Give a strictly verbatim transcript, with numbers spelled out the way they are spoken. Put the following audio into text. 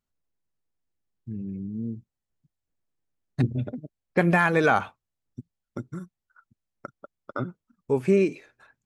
อืมกันดารเลยเหรอโอ้พี่